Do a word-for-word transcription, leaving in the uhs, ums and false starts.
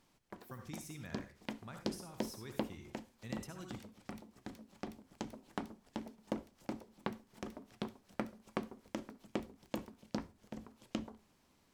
From P C Mac, Microsoft SwiftKey, an intelligent...